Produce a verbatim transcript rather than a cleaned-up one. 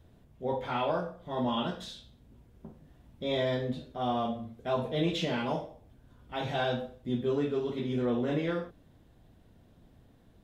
or power, harmonics, and um, of any channel. I have the ability to look at either a linear